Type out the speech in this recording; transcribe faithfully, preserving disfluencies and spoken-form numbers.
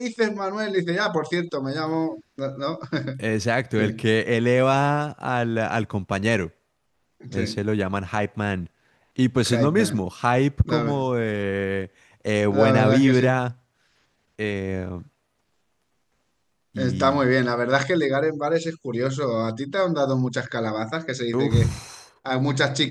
dices, Manuel? Dice, ya, por cierto, me llamo... No, no. Exacto, el Sí, que eleva al, al compañero. Ese sí. lo llaman hype man. Y pues es lo Hype man. mismo, hype No, no, como eh, eh, la buena verdad es que sí. vibra. eh, Está muy y bien. La verdad es que ligar en bares es curioso. ¿A ti te han dado muchas calabazas? Que se dice que uff, hay muchas chicas